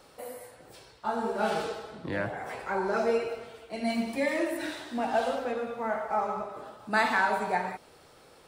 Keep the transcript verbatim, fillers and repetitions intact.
I love it. Yeah. I love it. And then here's my other favorite part of my house, you guys.